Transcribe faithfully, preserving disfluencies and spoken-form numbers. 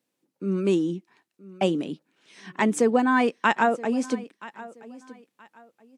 me, Amy. And so when I, I, I, I used to, I, I, I used to, I, I used to